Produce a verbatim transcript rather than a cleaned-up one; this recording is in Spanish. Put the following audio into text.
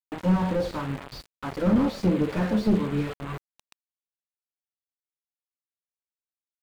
a tres bandas: patronos, sindicatos y gobierno.